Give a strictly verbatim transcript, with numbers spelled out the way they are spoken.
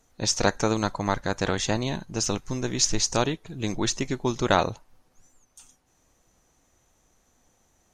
Es tracta d'una comarca heterogènia des del punt de vista històric, lingüístic i cultural.